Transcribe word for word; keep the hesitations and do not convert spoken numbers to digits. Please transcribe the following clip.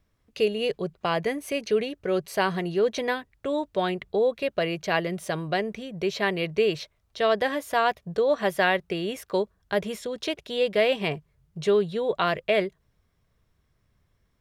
के लिए उत्पादन से जुड़ी प्रोत्साहन योजना टू पॉइंट ओ के परिचालन संबंधी दिशा निर्देश चौदह सात दो हजार तेईस को अधिसूचित किए गए हैं, जो यू आर एल